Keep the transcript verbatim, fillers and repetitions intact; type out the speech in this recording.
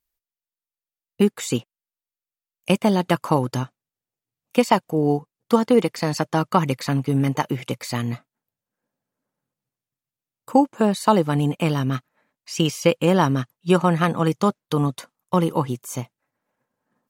yksi. Etelä-Dakota. Kesäkuu tuhatyhdeksänsataakahdeksankymmentäyhdeksän. Cooper Sullivanin elämä, siis se elämä, johon hän oli tottunut, oli ohitse.